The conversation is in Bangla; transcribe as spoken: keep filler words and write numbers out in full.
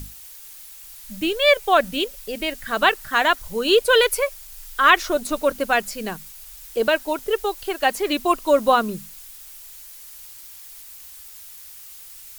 দিনের পর দিন এদের খাবার খারাপ হয়েই চলেছে, আর সহ্য করতে পারছি না। এবার কর্তৃপক্ষের কাছে রিপোর্ট করব আমি।